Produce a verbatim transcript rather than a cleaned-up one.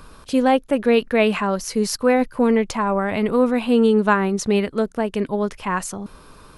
He liked the great grey house whose square corner tower and overhanging vines made it look like an old castle.